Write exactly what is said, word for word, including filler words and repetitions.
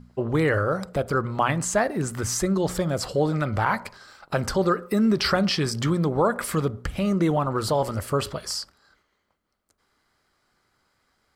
aware that their mindset is the single thing that's holding them back until they're in the trenches doing the work for the pain they want to resolve in the first place.